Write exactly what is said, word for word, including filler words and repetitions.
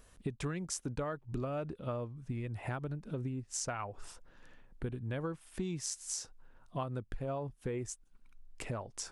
It drinks the dark blood of the inhabitant of the south, but it never feasts on the pale-faced Celt.